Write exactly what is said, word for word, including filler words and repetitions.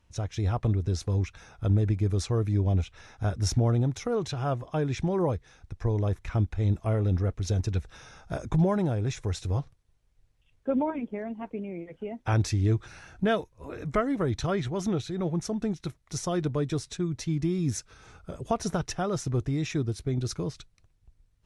that's actually happened with this vote and maybe give us her view on it uh, this morning. I'm thrilled to have Eilish Mulroy, the Pro-Life Campaign Ireland representative. Uh, good morning, Eilish, first of all. Good morning, Kieran. Happy New Year to you. And to you. Now, very, very tight, wasn't it? You know, when something's de- decided by just two T Ds, uh, what does that tell us about the issue that's being discussed?